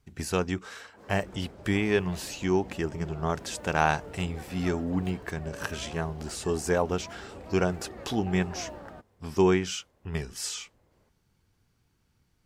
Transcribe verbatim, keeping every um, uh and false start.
episódio, a I P anunciou que a linha do Norte estará em via única na região de Sozelas durante pelo menos dois meses.